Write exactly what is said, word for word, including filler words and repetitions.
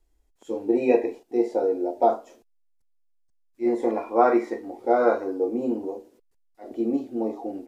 sombría tristeza del lapacho. Pienso en las varices mojadas del domingo, aquí mismo y junto